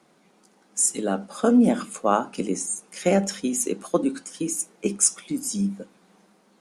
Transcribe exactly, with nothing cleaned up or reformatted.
C'est la première fois qu'elle est créatrice et productrice exclusive.